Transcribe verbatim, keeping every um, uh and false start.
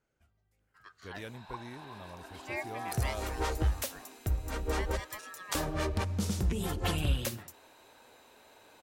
Querían impedir una manifestación. Big Game.